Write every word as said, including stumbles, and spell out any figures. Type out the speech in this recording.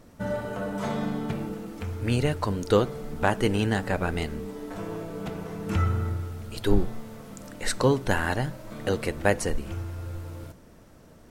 Mira com tot va tenint acabament. I tu, escolta ara el que et vaig a dir.